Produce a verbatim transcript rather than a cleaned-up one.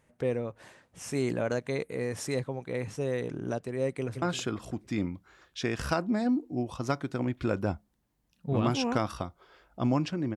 Pero sí, la verdad que eh, sí, es como que es eh, la teoría de que los... של חוטים, שאחד מהם הוא חזק יותר מפלדה. ממש ככה. המון שנים